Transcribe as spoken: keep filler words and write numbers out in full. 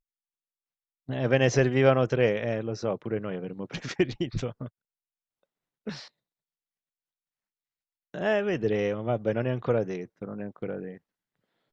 Eh, ve ne servivano tre, eh, lo so, pure noi avremmo preferito. Eh, vedremo, vabbè, non è ancora detto, non è ancora detto.